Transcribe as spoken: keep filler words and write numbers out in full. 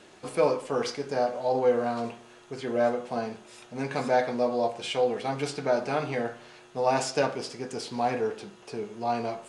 Fill it first, get that all the way around with your rabbet plane, and then come back and level off the shoulders. I'm just about done here. The last step is to get this miter to, to line up